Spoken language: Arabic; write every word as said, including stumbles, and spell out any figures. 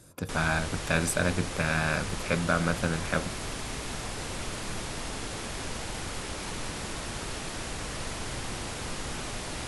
فكنت عايز اسألك انت بتحب عامة الحب.